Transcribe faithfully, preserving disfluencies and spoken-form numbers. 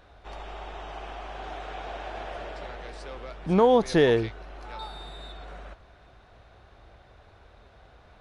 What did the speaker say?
Naughty.